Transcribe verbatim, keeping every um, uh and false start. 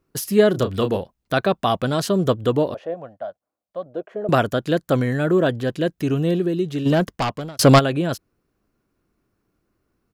पनास्तियार धबधबो, ताका पापनासम धबधबो अशेंय म्हण्टात, तो दक्षिण भारतांतल्या तमिळनाडू राज्यांतल्या तिरुनेलवेली जिल्ह्यांत पापनासमालागीं आसा.